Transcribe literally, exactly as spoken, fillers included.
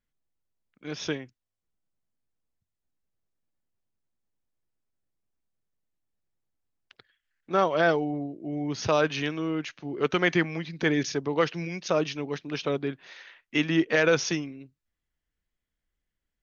Sim. Não, é, o, o Saladino, tipo, eu também tenho muito interesse. Eu gosto muito do Saladino, eu gosto muito da história dele. Ele era assim.